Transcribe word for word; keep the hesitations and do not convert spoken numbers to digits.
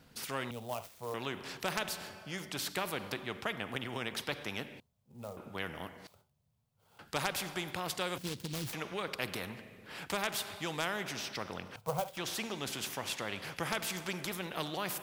thrown your life for a loop. Perhaps you've discovered that you're pregnant when you weren't expecting it. No, we're not. Perhaps you've been passed over for a promotion at work again. Perhaps your marriage is struggling. Perhaps your singleness is frustrating. Perhaps you've been given a life